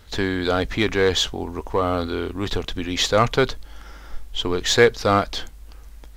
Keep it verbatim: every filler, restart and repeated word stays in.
to the I P address will require the router to be restarted, so we accept that.